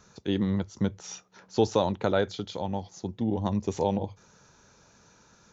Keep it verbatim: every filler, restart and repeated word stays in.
eben jetzt mit Sosa und Kalajdzic auch noch so ein Duo haben, das auch noch